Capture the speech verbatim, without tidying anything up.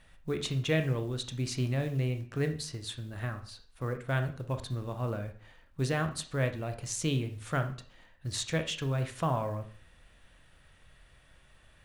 which in general was to be seen only in glimpses from the house, for it ran at the bottom of a hollow, was outspread like a sea in front and stretched away far on.